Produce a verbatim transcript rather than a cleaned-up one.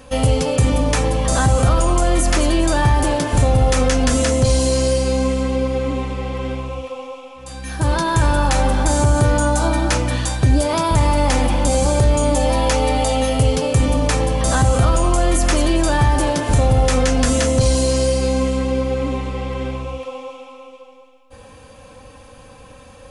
I'll always be right here for you. Oh, yeah. I'll always be right here for you.